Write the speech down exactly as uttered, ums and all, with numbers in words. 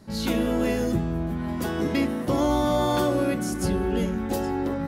You will before it's too late.